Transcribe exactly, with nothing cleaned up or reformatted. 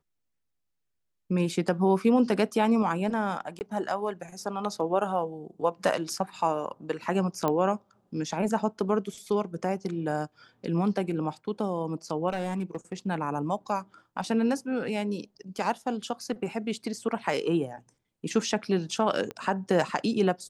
ماشي. طب هو في منتجات يعني معينة اجيبها الاول بحيث ان انا اصورها و- وابدأ الصفحة بالحاجة متصورة؟ مش عايزة احط برضو الصور بتاعت ال- المنتج اللي محطوطة متصورة يعني بروفيشنال على الموقع، عشان الناس بي يعني انت عارفة الشخص بيحب يشتري الصورة الحقيقية، يعني يشوف شكل الش... حد حقيقي لابسه.